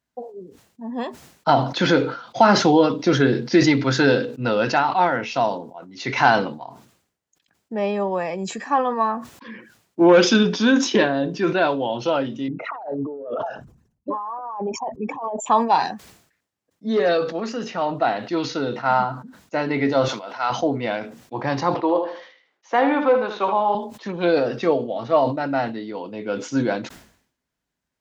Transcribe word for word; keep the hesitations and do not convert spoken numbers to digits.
嗯哼，啊，就是话说，就是最近不是哪吒二上了吗？你去看了吗？没有哎，你去看了吗？我是之前就在网上已经看过了。啊，你看你看了枪版？也不是枪版，就是他在那个叫什么，他后面我看差不多三月份的时候，就是就网上慢慢的有那个资源